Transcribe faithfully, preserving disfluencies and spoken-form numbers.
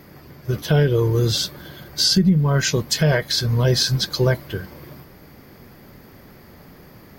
The title was City Marshal Tax and License Collector.